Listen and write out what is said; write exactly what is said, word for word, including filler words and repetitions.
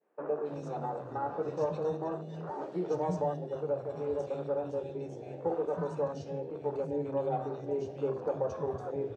Minden a második alkalommal. Bízom abban, hogy a következő években ez a rendezvény fokozatosan ki fogja nőni magát, és még több csapat fog